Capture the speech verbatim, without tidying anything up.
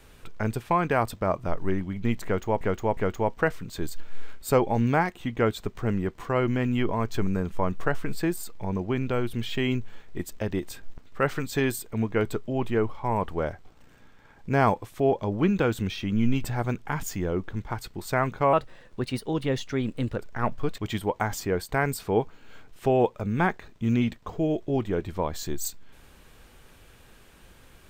And to find out about that, really, we need to go to our go to our go to our preferences. So on Mac, you go to the Premiere Pro menu item and then find Preferences. On a Windows machine, it's Edit, Preferences, and we'll go to Audio Hardware. Now, for a Windows machine, you need to have an ASIO compatible sound card, which is Audio Stream Input Output, which is what ASIO stands for. For a Mac, you need Core Audio devices.